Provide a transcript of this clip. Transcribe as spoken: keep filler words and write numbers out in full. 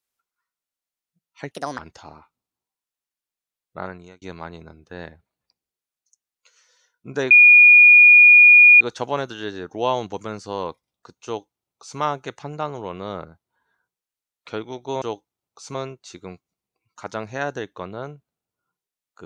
할 게 너무 많다. 라는 이야기가 많이 있는데 근데 이거 저번에도 이제 로아원 보면서 그쪽 스마트의 판단으로는 결국은 그쪽 스마트는 지금 가장 해야 될 거는